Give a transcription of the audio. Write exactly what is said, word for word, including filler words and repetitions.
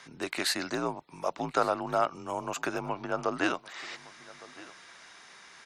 de que si el dedo apunta a la luna no nos quedemos mirando al dedo.